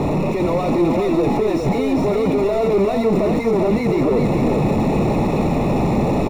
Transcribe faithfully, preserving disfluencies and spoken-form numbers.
que no va a cumplir después. Y por otro lado, no hay un partido político.